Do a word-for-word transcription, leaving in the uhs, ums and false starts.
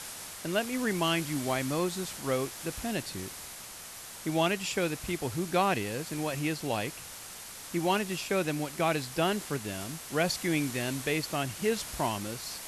And let me remind you why Moses wrote the Pentateuch. He wanted to show the people who God is and what he is like. He wanted to show them what God has done for them, rescuing them based on his promise